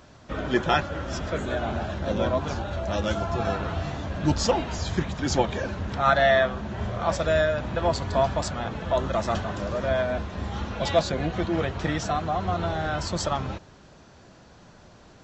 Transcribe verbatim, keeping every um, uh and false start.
Litt her. Selvfølgelig er det. Ja, det er godt. Ja, det er godt å høre. Godset, fryktelig svak her. Ja, det, altså det, det var så taper som jeg aldri har sett den før. Det, man skal ikke rope ut ordet krise enda, men jeg synes de